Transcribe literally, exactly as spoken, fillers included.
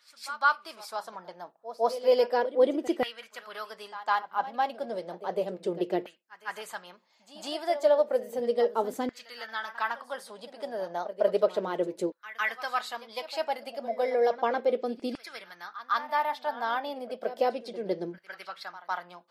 ശുഭാപ്തി വിശ്വാസമുണ്ടെന്നും ഓസ്ട്രേലിയക്കാർ ഒരുമിച്ച് കൈവരിച്ച പുരോഗതിയിൽ താൻ അഭിമാനിക്കുന്നുവെന്നും അദ്ദേഹം ചൂണ്ടിക്കാട്ടി. അതേസമയം ജീവിത ചെലവ് പ്രതിസന്ധികൾ അവസാനിച്ചിട്ടില്ലെന്നാണ് കണക്കുകൾ സൂചിപ്പിക്കുന്നതെന്ന് പ്രതിപക്ഷം ആരോപിച്ചു. അടുത്ത വർഷം ലക്ഷ്യപരിധിക്ക് മുകളിലുള്ള പണപ്പെരുപ്പം തിരിച്ചുവരുമെന്ന് അന്താരാഷ്ട്ര നാണയനിധി പ്രഖ്യാപിച്ചിട്ടുണ്ടെന്നും പ്രതിപക്ഷം പറഞ്ഞു.